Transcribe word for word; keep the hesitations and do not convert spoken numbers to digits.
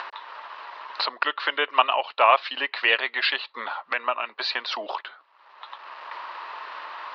Zum Glück findet man auch da viele quere Geschichten, wenn man ein bisschen sucht.